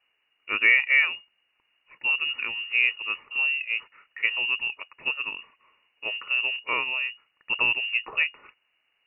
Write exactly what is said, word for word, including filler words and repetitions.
The hell? Buttons on here for the sky is came over to the portals. One kind of early, but I don't get clicks.